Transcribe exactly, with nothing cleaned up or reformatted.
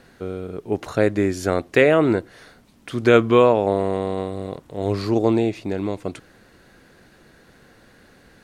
euh, auprès des internes, tout d'abord en, en journée finalement, enfin tout